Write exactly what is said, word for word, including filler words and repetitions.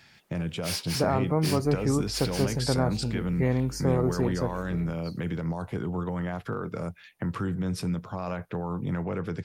and adjust and the say, album hey, was a does huge this still make sense given you know, where we are in the maybe the market that we're going after, or the improvements in the product, or you know whatever the